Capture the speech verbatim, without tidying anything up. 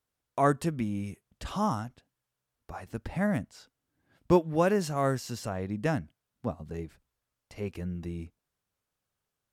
are to be taught by the parents. But what has our society done? Well, they've taken the